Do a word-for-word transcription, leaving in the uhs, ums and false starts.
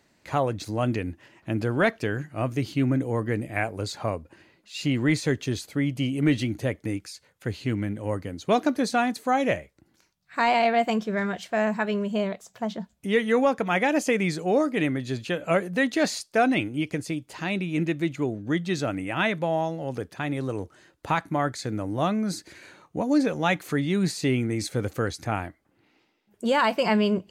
College London and director of the Human Organ Atlas Hub. She researches three D imaging techniques for human organs. Welcome to Science Friday. Hi, Ira. Thank you very much for having me here. It's a pleasure. You're, you're welcome. I got to say, these organ images, are they're just stunning. You can see tiny individual ridges on the eyeball, all the tiny little pockmarks in the lungs. What was it like for you seeing these for the first time? Yeah, I think, I mean,